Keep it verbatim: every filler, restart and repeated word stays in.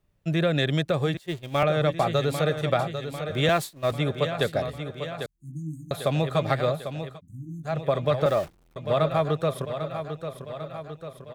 ମନ୍ଦିର ନିର୍ମିତ ହୋଇଛି ହିମାଳୟର ପାଦଦେଶରେ ଥିବା ବିଆସ ନଦୀ ଉପତ୍ୟକାରେ। ସମ୍ମୁଖ ଭାଗ ପର୍ବତର ବରଫାବୃତ